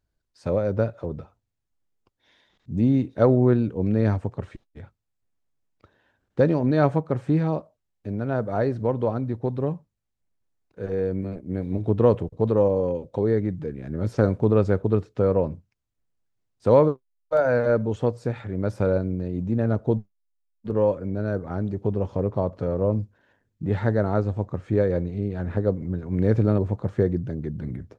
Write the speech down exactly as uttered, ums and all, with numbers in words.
سواء ده او ده. دي اول امنية هفكر فيها. تاني امنية هفكر فيها ان انا ابقى عايز برضو عندي قدرة، آه، م- م- من قدراته قدرة قوية جدا، يعني مثلا قدرة زي قدرة الطيران. سواء بقى بساط سحري مثلا يديني انا قدرة ان انا يبقى عندي قدرة خارقة على الطيران. دي حاجة انا عايز افكر فيها، يعني ايه، يعني حاجة من الامنيات اللي انا بفكر فيها جدا جدا جدا.